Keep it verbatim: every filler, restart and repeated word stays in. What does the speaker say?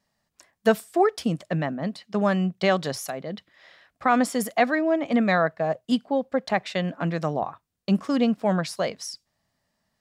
The fourteenth Amendment, the one Dale just cited, promises everyone in America equal protection under the law, including former slaves.